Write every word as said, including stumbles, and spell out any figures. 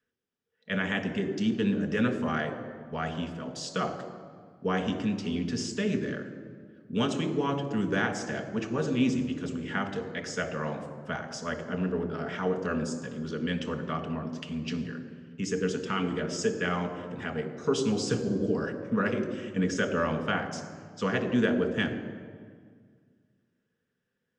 And I had to get deep and identify why he felt stuck, why he continued to stay there. Once we walked through that step, which wasn't easy because we have to accept our own facts. Like I remember with uh, Howard Thurman said, he was a mentor to Doctor Martin Luther King Junior He said, there's a time we got to sit down and have a personal civil war, right? And accept our own facts. So I had to do that with him.